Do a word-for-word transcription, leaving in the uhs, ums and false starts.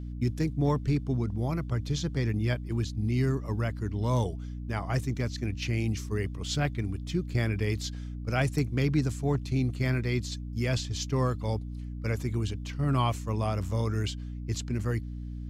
you'd think more people would want to participate, and yet it was near a record low. Now, I think that's going to change for April second with two candidates, but I think maybe the fourteen candidates, yes, historical, but I think it was a turnoff for a lot of voters. It's been a very